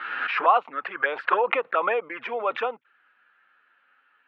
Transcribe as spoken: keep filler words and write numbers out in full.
શ્વાસ નથી બેસતો કે તમે બીજું વચન